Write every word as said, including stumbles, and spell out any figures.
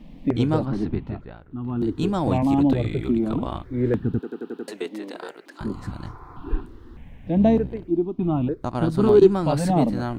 今が全てである。今を生きるというよりかは全てであるって感じですかね。だからその今が全てな